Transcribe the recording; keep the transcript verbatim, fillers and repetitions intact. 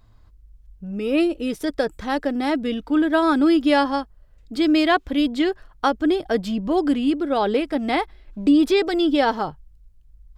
में इस तत्थै कन्नै बिलकुल र्हान होई गेआ हा जे मेरा फ्रिज अपने अजीबो गरीब रौले कन्नै डीजे बनी गेआ हा!